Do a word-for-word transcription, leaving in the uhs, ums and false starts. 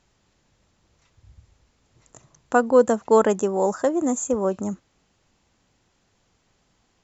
погода в городе волхове на сегодня